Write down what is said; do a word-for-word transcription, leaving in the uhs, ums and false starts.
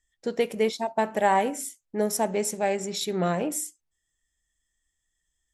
Tu ter que deixar para trás, não saber se vai existir mais.